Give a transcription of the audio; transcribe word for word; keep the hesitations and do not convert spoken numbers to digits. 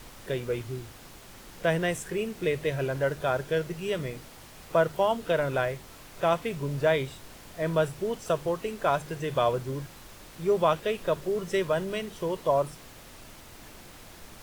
कई वई हुई त हिन स्क्रीन प्ले ते हलंदड़ कारकर्दगीअ में परफॉर्म करण लाइ काफ़ी गुंजाइश ऐं मज़बूत सपोर्टिंग कास्ट जे बावजूदि इहो वाक़ई कपूर जे वन मैन शो तौरु